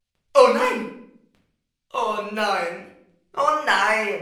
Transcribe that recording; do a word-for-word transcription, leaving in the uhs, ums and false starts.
Oh nein! Oh nein! Oh nein!